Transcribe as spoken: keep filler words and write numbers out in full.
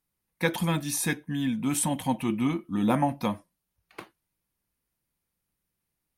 quatre-vingt-dix-sept mille deux cent trente-deux Le Lamentin